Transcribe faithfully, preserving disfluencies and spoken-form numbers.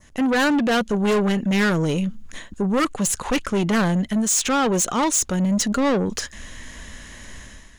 and round about the wheel went merrily. The work was quickly done, and the straw was all spun into gold.